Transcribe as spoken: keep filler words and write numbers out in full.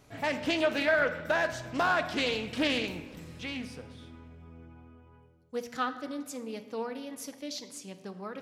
and King of the earth. That's my King, King Jesus. With confidence in the authority and sufficiency of the Word of